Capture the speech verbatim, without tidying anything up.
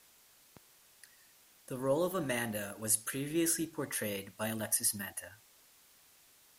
The role of Amanda was previously portrayed by Alexis Manta.